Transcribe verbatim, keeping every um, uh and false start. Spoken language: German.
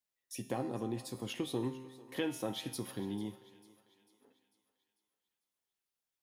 Sie dann aber nicht zu verschlüsseln, grenzt an Schizophrenie.